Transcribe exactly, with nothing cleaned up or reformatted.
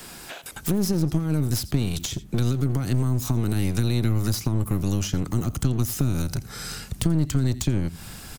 This is a part of the speech delivered by Imam Khamenei, the leader of the Islamic Revolution, on October third, twenty twenty-two.